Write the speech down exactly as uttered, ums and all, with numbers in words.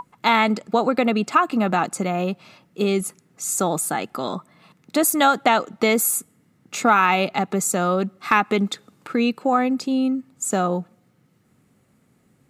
And what we're going to be talking about today is SoulCycle. Just note that this try episode happened pre-quarantine, so